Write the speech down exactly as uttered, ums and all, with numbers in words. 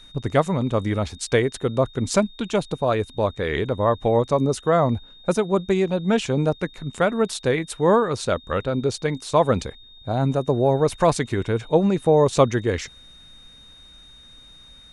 But the government of the United States could not consent to justify its blockade of our ports on this ground, as it would be an admission that the Confederate States were a separate and distinct sovereignty, and that the war was prosecuted only for subjugation.